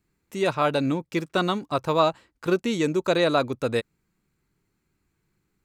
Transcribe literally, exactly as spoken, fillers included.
ಭಕ್ತಿಯ ಹಾಡನ್ನು ಕಿರ್ತನಂ ಅಥವಾ ಕೃತಿ ಎಂದು ಕರೆಯಲಾಗುತ್ತದೆ.